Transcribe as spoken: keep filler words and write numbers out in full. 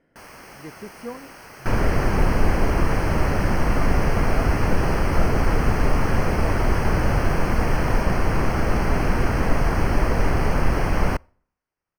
di eccezioni.